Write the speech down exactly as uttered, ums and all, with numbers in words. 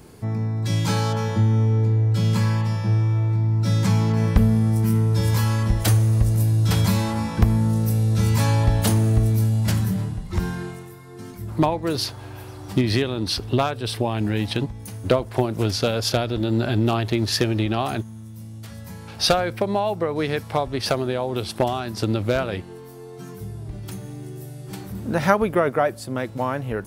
Marlborough's New Zealand's largest wine region. Dog Point was uh, started in, in nineteen seventy-nine. So for Marlborough we had probably some of the oldest vines in the valley. How we grow grapes and make wine here